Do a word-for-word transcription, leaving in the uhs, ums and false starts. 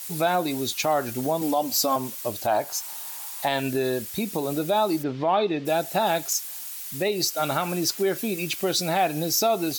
valley was charged one lump sum of tax, and the people in the valley divided that tax based on how many square feet each person had in his sadas